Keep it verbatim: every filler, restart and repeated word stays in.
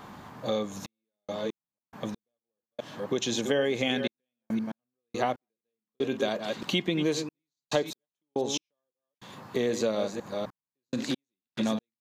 of the, uh, of the which is a very handy. I'm really happy that they included that. Keeping this type of tools is uh, uh, isn't easy. You know,